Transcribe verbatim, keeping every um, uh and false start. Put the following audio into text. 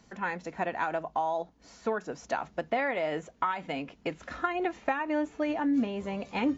times to cut it out of all sorts of stuff. But there it is. I think it's kind of fabulously amazing and